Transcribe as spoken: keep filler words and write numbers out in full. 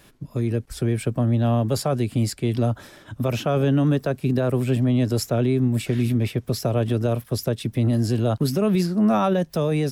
o ile sobie przypominam, ambasady chińskiej dla Warszawy. No my takich darów żeśmy nie dostali. Musieliśmy się postarać o dar w postaci pieniędzy dla uzdrowisk, no ale to jest